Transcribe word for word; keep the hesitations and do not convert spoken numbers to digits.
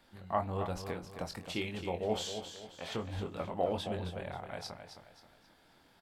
og noget, der skal, der skal tjene vores sundhed, eller vores velvære. Altså.